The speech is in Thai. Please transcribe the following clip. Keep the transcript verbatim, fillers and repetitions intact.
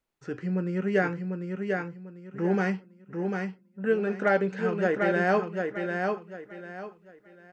สือพิมพ์วันนี้หรือยังพิมพ์วันนี้หรือยังรู้ไหมรู้ไหมเรื่องนั้นกลายเป็นข่าวใหญ่ไปแล้วใหญ่ไปแล้วใหญ่ไปแล้ว